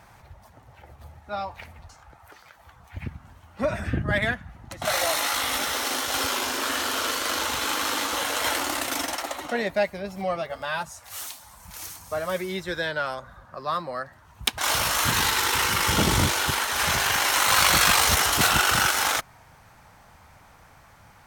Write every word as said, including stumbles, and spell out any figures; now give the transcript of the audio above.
So, right here, it's pretty effective. This is more of like a mass, but it might be easier than a, a lawnmower.